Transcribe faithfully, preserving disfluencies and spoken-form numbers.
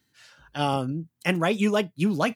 Um, and right, you like, you like